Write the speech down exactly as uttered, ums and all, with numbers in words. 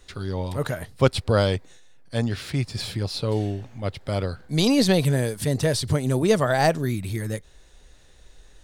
tree oil, okay, foot spray, and your feet just feel so much better. Meanie is making a fantastic point. You know, we have our ad read here that